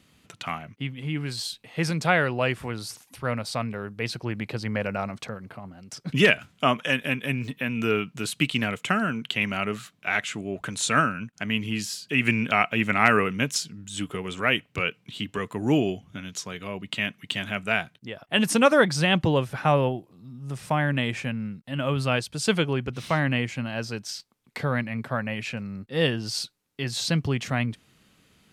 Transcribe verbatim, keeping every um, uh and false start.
at the time. He he was his entire life was thrown asunder basically because he made an out of turn comment. Yeah, um, and and and and the the speaking out of turn came out of actual concern. I mean, he's even uh, even Iroh admits Zuko was right, but he broke a rule, and it's like, oh, we can't we can't have that. Yeah, and it's another example of how the Fire Nation, and Ozai specifically, but the Fire Nation as its current incarnation is is simply trying